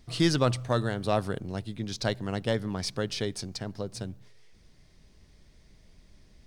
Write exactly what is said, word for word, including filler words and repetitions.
here's a bunch of programs I've written. Like you can just take them, and I gave him my spreadsheets and templates, and